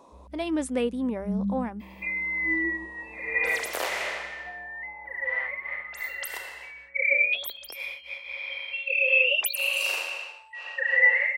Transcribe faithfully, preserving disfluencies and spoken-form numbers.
The name was Lady Muriel Oram.